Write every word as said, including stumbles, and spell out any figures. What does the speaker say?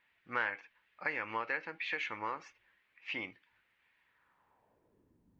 مرد: آیا مادرتان پیش شماست؟ فین: